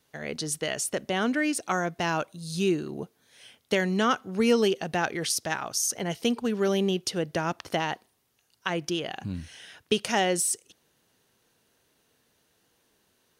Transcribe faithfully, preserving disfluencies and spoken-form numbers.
marriage is this, that boundaries are about you. They're not really about your spouse. And I think we really need to adopt that idea hmm. because